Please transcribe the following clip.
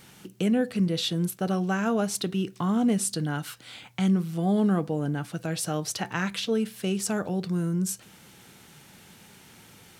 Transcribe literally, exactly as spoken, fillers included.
inner conditions that allow us to be honest enough and vulnerable enough with ourselves to actually face our old wounds